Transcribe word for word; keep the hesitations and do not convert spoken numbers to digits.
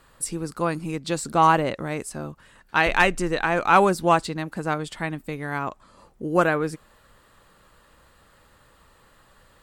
he was going, he had just got it, right? So I, I did it. I, I was watching him because I was trying to figure out what I was.